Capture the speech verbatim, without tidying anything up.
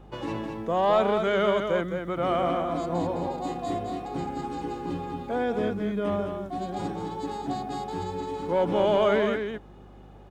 Tarde o temprano he de mirarte como hoy.